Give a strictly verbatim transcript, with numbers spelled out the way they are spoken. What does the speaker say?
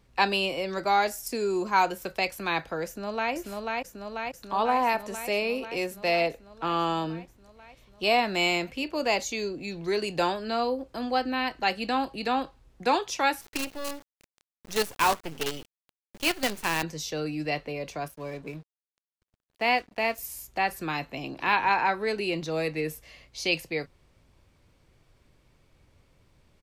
I mean, in regards to how this affects my personal life, no life, no life, no all life, I have no to life, say no life, is no that, life, no um, life, no life, no yeah, man, people that you, you really don't know and whatnot, like you don't, you don't, don't trust people just out the gate. Give them time to show you that they are trustworthy. That, that's, that's my thing. I, I, I really enjoy this Shakespeare